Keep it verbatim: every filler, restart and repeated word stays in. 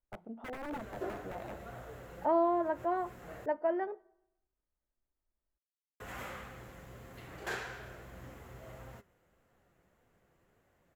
เป็นเพราะว่าหนังจะจบแล้วเออแล้วก็แล้วก็เรื่อง